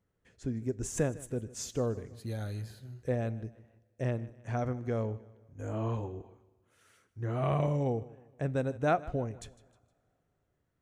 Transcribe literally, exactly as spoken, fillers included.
So you get the sense that it's starting. Yeah. He's, and and have him go, no, no. And then at that point,